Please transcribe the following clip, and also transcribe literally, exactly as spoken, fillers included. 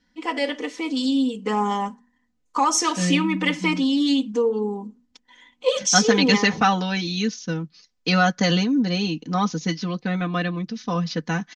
brincadeira preferida, qual o seu filme Uhum. preferido. E Nossa, amiga, você tinha. falou isso. Eu até lembrei. Nossa, você desbloqueou uma memória muito forte, tá?